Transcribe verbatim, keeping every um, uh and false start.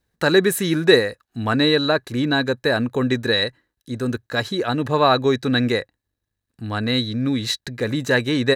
ತಲೆಬಿಸಿ ಇಲ್ದೇ ಮನೆಯೆಲ್ಲ ಕ್ಲೀನಾಗತ್ತೆ ಅನ್ಕೊಂಡಿದ್ರೆ ಇದೊಂದ್ ಕಹಿ ಅನುಭವ ಆಗೋಯ್ತು ನಂಗೆ. ಮನೆ ಇನ್ನೂ ಇಷ್ಟ್ ಗಲೀಜಾಗೇ ಇದೆ.